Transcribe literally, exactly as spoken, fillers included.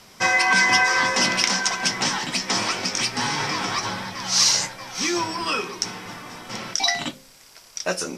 You lose. That's a